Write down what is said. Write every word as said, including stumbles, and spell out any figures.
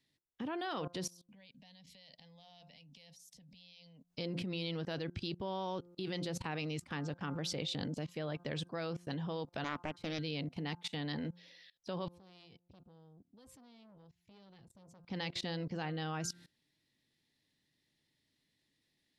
I don't know, just great benefit and love and gifts to being in communion with other people, even just having these kinds of conversations. I feel like there's growth and hope and opportunity and connection. And so hopefully people listening will feel that sense of connection, because I know I